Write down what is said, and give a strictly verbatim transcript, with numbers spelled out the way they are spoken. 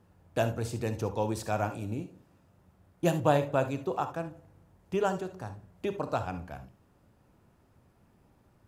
dan Presiden Jokowi sekarang ini, yang baik-baik itu akan dilanjutkan, dipertahankan.